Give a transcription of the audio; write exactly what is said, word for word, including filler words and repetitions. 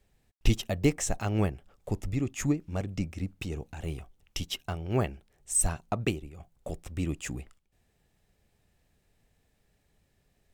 Tich adek sa ang'wen, koth biro chwe mar digri piero ariyo. Tich ang'wen sa abiriyo, koth biro chwe.